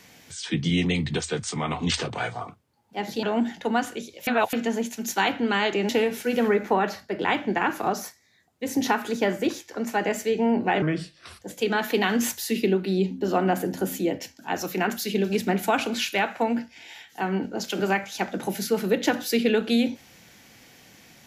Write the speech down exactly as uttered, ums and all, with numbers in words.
Das ist für diejenigen, die das letzte Mal noch nicht dabei waren. Ja, vielen Dank, Thomas. Ich finde auch, dass ich zum zweiten Mal den Digital Freedom Report begleiten darf aus wissenschaftlicher Sicht. Und zwar deswegen, weil mich das Thema Finanzpsychologie besonders interessiert. Also Finanzpsychologie ist mein Forschungsschwerpunkt. Ähm, du hast schon gesagt, ich habe eine Professur für Wirtschaftspsychologie.